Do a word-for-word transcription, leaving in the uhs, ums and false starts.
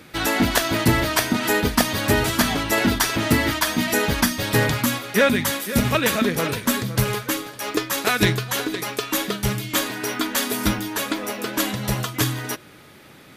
هادي خلي خلي خلي هادي